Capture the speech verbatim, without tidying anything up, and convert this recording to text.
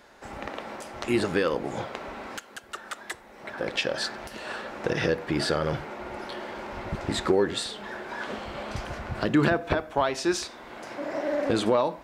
He's available. Look at that chest. That headpiece on him. He's gorgeous. I do have pet prices as well.